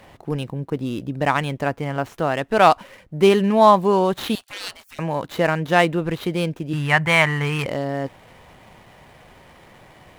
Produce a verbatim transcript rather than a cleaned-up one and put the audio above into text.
alcuni comunque di, di brani entrati nella storia, però del nuovo ciclo, diciamo, c'erano già i due precedenti di Adele, eh,